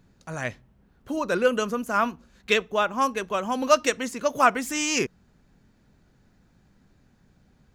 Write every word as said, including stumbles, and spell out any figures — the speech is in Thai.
อะไรพูดแต่เรื่องเดิมซ้ำๆเก็บกวาดห้องเก็บกวาดห้องมึงก็เก็บไปสิก็กวาดไปสิ